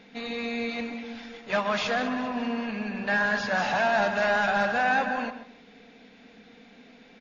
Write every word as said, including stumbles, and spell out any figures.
يغشى الناس هذا عذاب